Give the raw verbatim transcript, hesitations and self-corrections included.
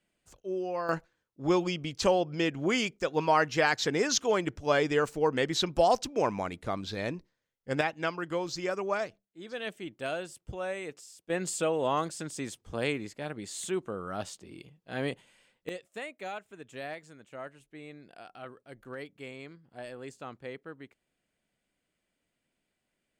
Or will we be told midweek that Lamar Jackson is going to play, therefore maybe some Baltimore money comes in, and that number goes the other way? Even if he does play, it's been so long since he's played, he's got to be super rusty. I mean, it, thank God for the Jags and the Chargers being a, a, a great game, uh, at least on paper, because